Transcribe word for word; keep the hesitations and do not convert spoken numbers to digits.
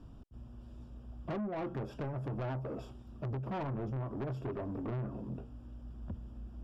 Unlike a staff of office, a baton is not rested on the ground.